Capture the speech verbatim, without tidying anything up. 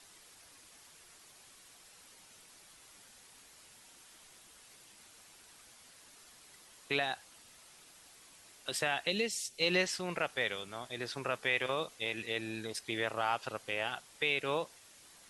Cla- o sea, él es, él es un rapero, ¿no? Él es un rapero, él, él escribe raps, rapea, pero